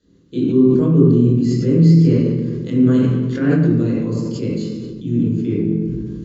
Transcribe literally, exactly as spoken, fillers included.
It will probably be very scared and might try to bite or scratch you in fear.